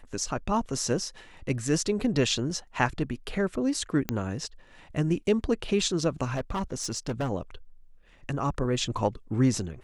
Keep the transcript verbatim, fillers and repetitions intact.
this hypothesis, existing conditions have to be carefully scrutinized and the implications of the hypothesis developed, an operation called reasoning.